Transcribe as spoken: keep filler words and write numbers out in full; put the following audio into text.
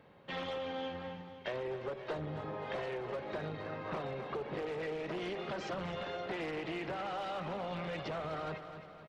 ऐ वतन ऐ वतन हमको तेरी कसम, तेरी राहों में जान